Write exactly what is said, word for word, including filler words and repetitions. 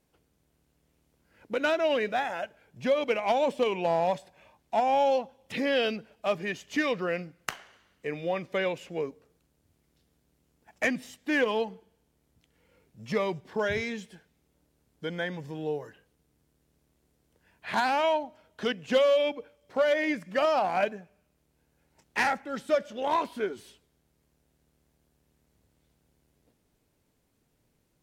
But not only that, Job had also lost all ten of his children in one fell swoop. And still, Job praised the name of the Lord. How could Job praise God after such losses?